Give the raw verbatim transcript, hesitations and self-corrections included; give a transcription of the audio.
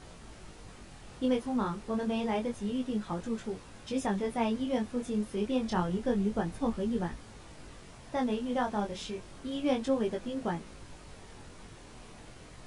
因为匆忙，我们没来得及预定好住处，只想着在医院附近随便找一个旅馆凑合一晚。但没预料到的是，医院周围的宾馆